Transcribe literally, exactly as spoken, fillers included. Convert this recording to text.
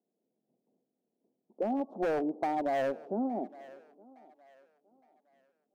That's where we find our assurance.